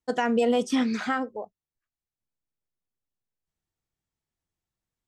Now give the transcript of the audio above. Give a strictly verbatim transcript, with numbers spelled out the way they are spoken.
O también le echan agua.